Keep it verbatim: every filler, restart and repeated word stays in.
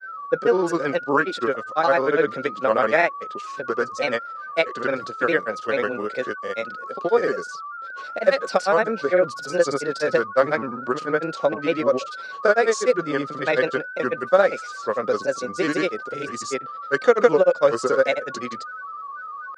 The bills and breach of I would convict on our act, but an act of interference with anyone workers and employers. At that time, the Herald's business editor Duncan Bridgman told Media Watch that they accepted the information in good faith from Business N Z. He said they could have looked closer at the